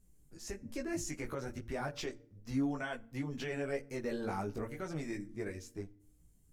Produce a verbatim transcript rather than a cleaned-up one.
Se chiedessi che cosa ti piace di una, di un genere e dell'altro, che cosa mi di- diresti?